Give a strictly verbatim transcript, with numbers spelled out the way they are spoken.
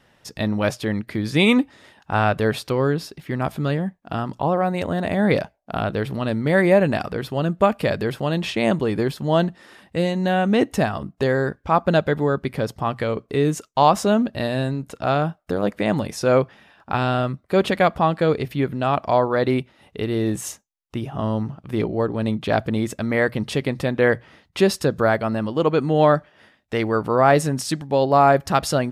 and Western cuisine. Uh, there are stores, if you're not familiar, um, all around the Atlanta area. Uh, there's one in Marietta now. There's one in Buckhead. There's one in Chamblee. There's one in uh, Midtown. They're popping up everywhere because Ponko is awesome and uh, they're like family. So um, go check out Ponko if you have not already. It is the home of the award-winning Japanese American chicken tender. Just to brag on them a little bit more, they were Verizon's Super Bowl Live top-selling